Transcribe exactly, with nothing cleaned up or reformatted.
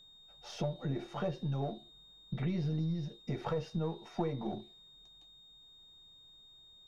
sont les Fresno Grizzlies et Fresno Fuego.